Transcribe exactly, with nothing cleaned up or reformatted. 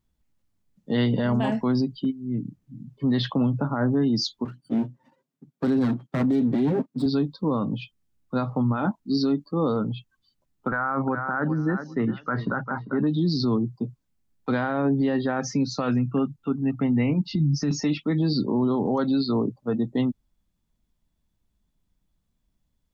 É, é uma Vai. coisa que, que me deixa com muita raiva, é isso, porque, por exemplo, para beber, dezoito anos, para fumar, dezoito anos, para votar, dezesseis, para tirar carteira, dezoito, para viajar assim sozinho, todo, todo independente, dezesseis para dezoito, ou, ou a dezoito, vai depender.